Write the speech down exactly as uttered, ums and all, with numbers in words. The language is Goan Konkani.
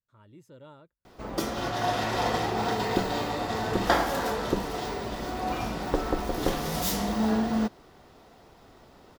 हालींसराक